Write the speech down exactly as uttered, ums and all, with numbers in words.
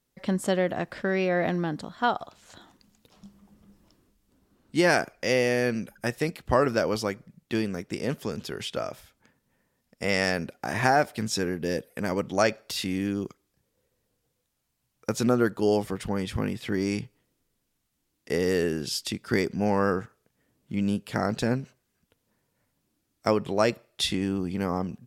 considered a career in mental health. Yeah, and I think part of that was like doing like the influencer stuff. And I have considered it, and I would like to, that's another goal for twenty twenty-three, is to create more unique content. I would like to, you know, I'm